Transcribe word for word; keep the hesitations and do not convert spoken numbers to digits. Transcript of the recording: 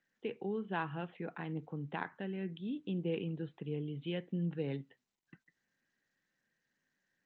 Die Ursache für eine Kontaktallergie in der industrialisierten Welt.